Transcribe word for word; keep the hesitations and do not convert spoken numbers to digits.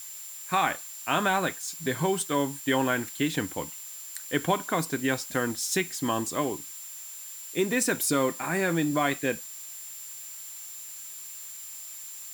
Hi, I'm Alex, the host of the Onlineification Pod, a podcast that just turned six months old. In this episode, I have invited